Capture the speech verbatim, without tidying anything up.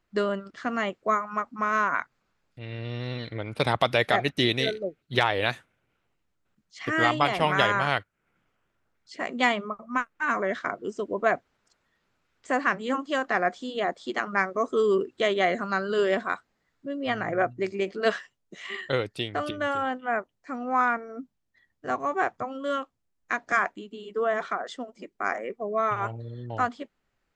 เดินข้างในกว้างมากอืมเหมือนสถาปัตยกรรมๆแบบที่จีนนี่เดินหลงใหญ่นะตึกใช่รามบ้านช่องใหญ่ใหญ่มากมากใช่ใหญ่มากๆเลยค่ะรู้สึกว่าแบบสถานที่ท่องเที่ยวแต่ละที่อ่ะที่ดังๆก็คือใหญ่ๆทั้งนั้นเลยค่ะไม่มีอือันไหนแบบเล็มกๆเลย เออจริงต้องเดิจริงจริงนแบบทั้งวันแล้วก็แบบต้องเลือกอากาศดีๆด้วยค่ะช่วงที่ไปเพราะว่าอ๋อตอนที่